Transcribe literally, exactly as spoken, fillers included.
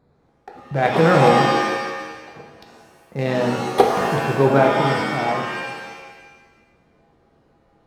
back in our hole. And if we go back inside,